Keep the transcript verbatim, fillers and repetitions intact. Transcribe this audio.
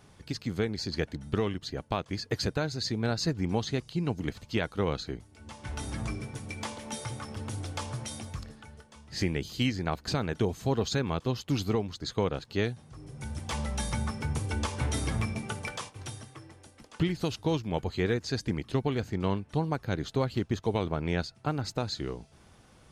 της κυβέρνησης για την πρόληψη απάτης εξετάζεται σήμερα σε δημόσια κοινοβουλευτική ακρόαση. Συνεχίζει να αυξάνεται ο φόρος αίματος στους δρόμους της χώρας και πλήθος κόσμου αποχαιρέτησε στη Μητρόπολη Αθηνών τον μακαριστό Αρχιεπίσκοπο Αλβανίας Αναστάσιο.